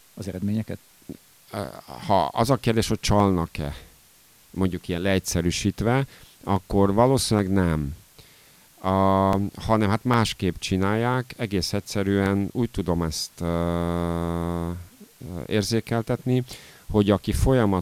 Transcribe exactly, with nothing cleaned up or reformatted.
az eredményeket? Ha az a kérdés, hogy csalnak-e, mondjuk ilyen leegyszerűsítve, akkor valószínűleg nem. A, hanem hát másképp csinálják, egész egyszerűen úgy tudom ezt uh, érzékeltetni, hogy aki folyamatosan